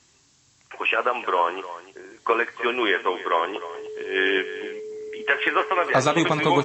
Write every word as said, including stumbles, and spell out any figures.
posiadam broń, kolekcjonuję tą broń i tak się zastanawiam. A zabił pan kogoś